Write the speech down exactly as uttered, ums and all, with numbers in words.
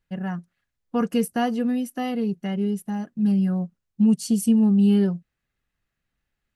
guerra, porque esta, yo me vi esta Hereditario y esta me dio muchísimo miedo.